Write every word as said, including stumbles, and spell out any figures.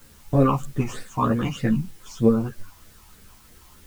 All of these formations were